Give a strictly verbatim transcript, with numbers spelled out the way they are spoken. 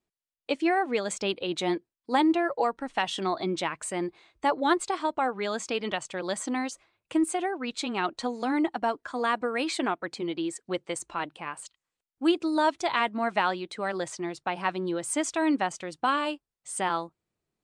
If you're a real estate agent, lender, or professional in Jackson that wants to help our real estate investor listeners, consider reaching out to learn about collaboration opportunities with this podcast. We'd love to add more value to our listeners by having you assist our investors buy, sell,